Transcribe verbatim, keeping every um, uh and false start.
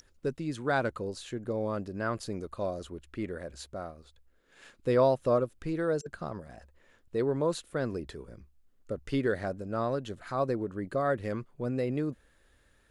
that these radicals should go on denouncing the cause which Peter had espoused. They all thought of Peter as a comrade. They were most friendly to him. But Peter had the knowledge of how they would regard him when they knew